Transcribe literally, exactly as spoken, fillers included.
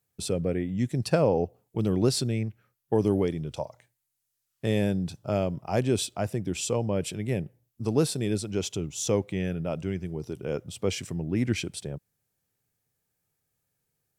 somebody, you can tell when they're listening or they're waiting to talk. And um, I just, I think there's so much, and again, the listening isn't just to soak in and not do anything with it, especially from a leadership standpoint.